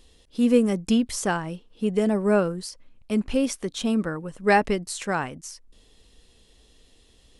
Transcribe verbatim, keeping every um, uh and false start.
Heaving a deep sigh, he then arose and paced the chamber with rapid strides.